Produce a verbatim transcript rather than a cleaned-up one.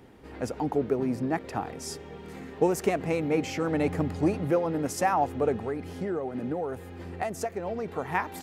as Uncle Billy's neckties. Well, this campaign made Sherman a complete villain in the South, but a great hero in the North, and second only perhaps